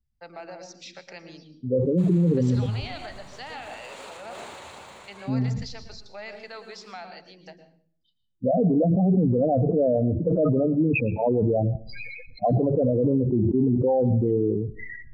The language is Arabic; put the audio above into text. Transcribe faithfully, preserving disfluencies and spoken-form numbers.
كان بعدها بس مش فاكرة مين. ده تقريبا كل الناس بس غنتها. الأغنية بقى نفسها استغربت إن هو لسه مم. شاب صغير كده وبيسمع القديم ده. لا عادي، لا في حاجات من زمان على فكره، يعني الصوت بتاع زمان دي مش هتعوض يعني. عارف مثلا اغاني ام كلثوم اللي بتقعد